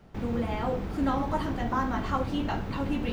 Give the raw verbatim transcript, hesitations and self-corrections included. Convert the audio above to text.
ดูแล้วคือน้องก็ทำกันบ้านมาเท่าที่แบบเท่าที่บริ